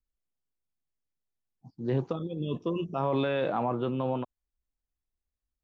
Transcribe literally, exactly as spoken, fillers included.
যেহেতু আমি নতুন, তাহলে আমার জন্য মনে